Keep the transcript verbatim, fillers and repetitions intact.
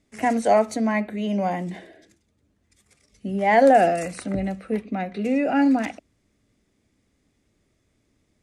Comes after my green one. Yellow. So I'm going to put my glue on my